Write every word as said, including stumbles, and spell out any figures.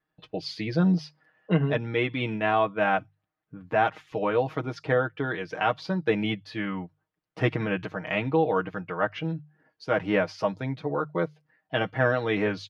multiple seasons. Mm-hmm. And maybe now that that foil for this character is absent, they need to take him in a different angle or a different direction so that he has something to work with. And apparently his